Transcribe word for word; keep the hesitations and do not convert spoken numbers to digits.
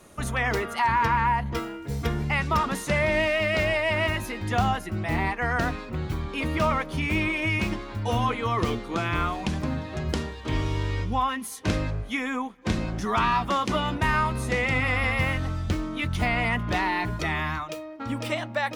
Where it's at, and Mama says it doesn't matter if you're a king or you're a clown. Once you drive up a mountain, you can't back down. You can't back